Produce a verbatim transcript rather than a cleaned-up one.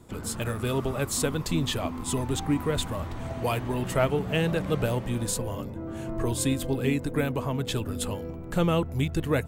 and are available at seventeen Shop, Zorbas Greek Restaurant, Wide World Travel, and at LaBelle Beauty Salon. Proceeds will aid the Grand Bahama Children's Home. Come out, meet the director.